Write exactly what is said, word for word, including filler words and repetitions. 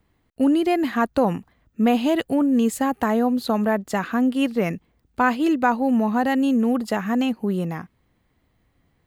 ᱩᱱᱤᱨᱮᱱ ᱦᱟᱛᱚᱢ ᱢᱮᱦᱮᱨᱼᱩᱱᱼᱱᱤᱥᱟᱹ ᱛᱟᱭᱚᱢ ᱥᱚᱢᱨᱟᱴ ᱡᱟᱦᱟᱝᱜᱤᱨ ᱨᱮᱱ ᱯᱟᱹᱦᱤᱞ ᱵᱟᱹᱦᱩ ᱢᱚᱦᱟᱨᱟᱱᱤ ᱱᱩᱨ ᱡᱟᱦᱟᱱ ᱮ ᱦᱩᱭ ᱮᱱᱟ ᱾